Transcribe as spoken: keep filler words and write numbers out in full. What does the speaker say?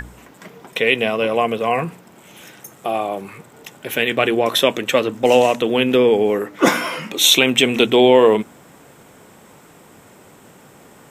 Okay, now the alarm is on. Um, if anybody walks up and tries to blow out the window or Slim Jim the door, or